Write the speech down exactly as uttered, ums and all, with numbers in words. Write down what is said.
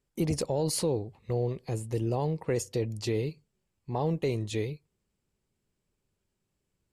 It is also known as the long-crested jay, mountain jay.